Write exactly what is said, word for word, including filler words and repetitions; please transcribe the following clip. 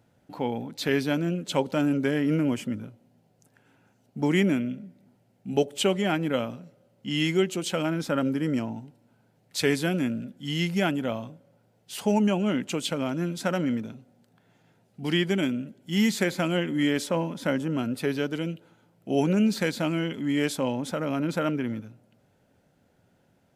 제자는 적다는 데 있는 것입니다. 무리는 목적이 아니라 이익을 쫓아가는 사람들이며 제자는 이익이 아니라 소명을 쫓아가는 사람입니다. 무리들은 이 세상을 위해서 살지만 제자들은 오는 세상을 위해서 살아가는 사람들입니다.